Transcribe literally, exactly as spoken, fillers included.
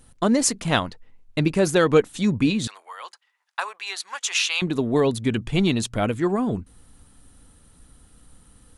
On this account, and because there are but few bees in the world, I would be as much ashamed of the world's good opinion as proud of your own.